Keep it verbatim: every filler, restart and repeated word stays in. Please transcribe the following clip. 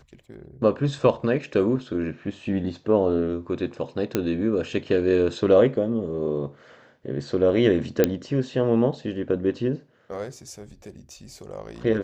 quelques... Bah plus Fortnite, je t'avoue, parce que j'ai plus suivi l'e-sport euh, côté de Fortnite au début. Bah, je sais qu'il y avait euh, Solari quand même. euh, il y avait Solari, il y avait Vitality aussi à un moment, si je dis pas de bêtises. Ouais, c'est ça, Vitality, Après, il y Solari. avait